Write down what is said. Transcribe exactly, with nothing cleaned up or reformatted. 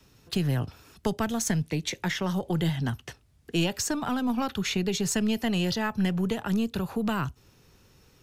Tivil. Popadla jsem tyč a šla ho odehnat. Jak jsem ale mohla tušit, že se mě ten jeřáb nebude ani trochu bát?